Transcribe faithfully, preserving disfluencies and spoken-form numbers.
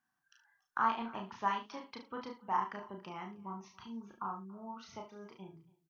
I am excited to put it back up again once things are more settled in.